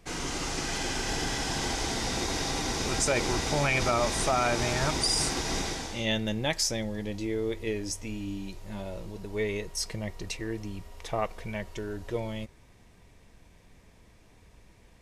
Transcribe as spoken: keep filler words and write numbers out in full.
Looks like we're pulling about five amps. And the next thing we're going to do is the, uh, with the way it's connected here, the top connector going